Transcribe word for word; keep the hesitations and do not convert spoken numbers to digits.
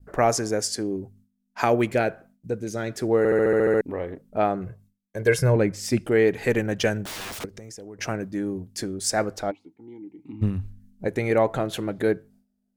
process as to how we got the design to where right um and there's no like secret hidden agenda or things that we're trying to do to sabotage the community. Mm-hmm. I think it all comes from a good